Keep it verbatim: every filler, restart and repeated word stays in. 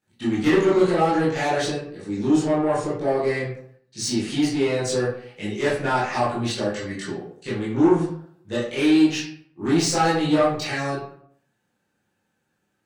Do we get a good look at Andre Patterson if we lose one more football game to see if he's the answer? And if not, how can we start to retool? Can we move the age, re-sign the young talent,